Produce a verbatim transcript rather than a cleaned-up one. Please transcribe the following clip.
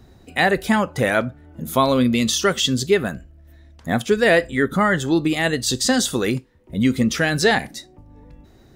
Add Account tab and following the instructions given. After that, your cards will be added successfully and you can transact.